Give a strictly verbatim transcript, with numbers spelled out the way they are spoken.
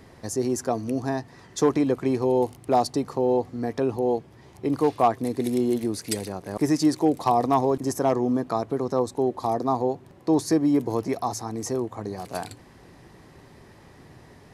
ऐसे ही इसका मुंह है, छोटी लकड़ी हो, प्लास्टिक हो, मेटल हो, इनको काटने के लिए ये यूज़ किया जाता है। किसी चीज़ को उखाड़ना हो, जिस तरह रूम में कारपेट होता है उसको उखाड़ना हो, तो उससे भी ये बहुत ही आसानी से उखड़ जाता है।